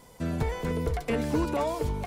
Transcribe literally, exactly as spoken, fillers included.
El puto